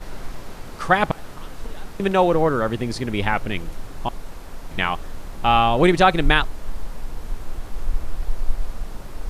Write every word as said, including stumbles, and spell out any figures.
Crap. I don't even know what order everything's going to be happening now. Uh, we're going to be talking to Matt